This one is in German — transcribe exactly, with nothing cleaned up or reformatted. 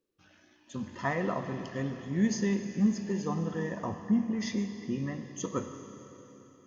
zum Teil auf religiöse, insbesondere auf biblische Themen zurück.